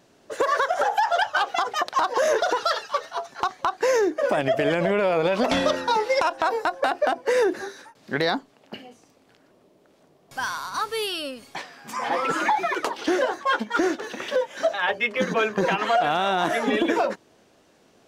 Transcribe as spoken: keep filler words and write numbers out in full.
పని పిల్లని కూడా వదలట్లేదు. రెడీయా? Bobby attitude bulb కనబడ